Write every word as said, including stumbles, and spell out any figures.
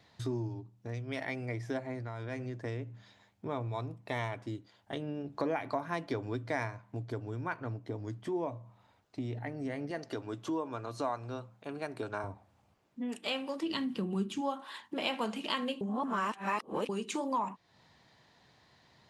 Dù đấy, mẹ anh ngày xưa hay nói với anh như thế. Nhưng mà món cà thì anh còn lại có hai kiểu muối cà, một kiểu muối mặn và một kiểu muối chua. Thì anh thì anh thích ăn kiểu muối chua mà nó giòn cơ. Em thích ăn kiểu nào? Ừ, em cũng thích ăn kiểu muối chua, mà em còn thích ăn cái muối hóa muối, muối chua ngọt.